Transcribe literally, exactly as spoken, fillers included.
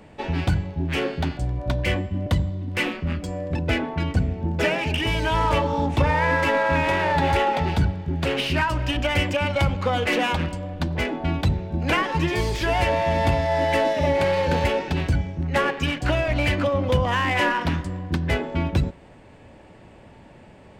Taking over, shout it and tell them culture, not in trade, not the curly Congo higher.